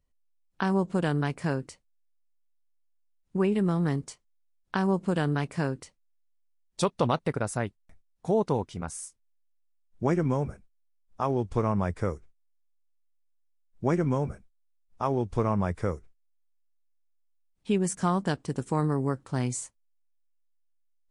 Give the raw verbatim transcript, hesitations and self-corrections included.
I will put on my coat. Wait a moment. I will put on my coat. ちょっと待ってください。コートを着ます。Wait a moment. I will put on my coat. Wait a moment. I will put on my coat. He was called up to the former workplace.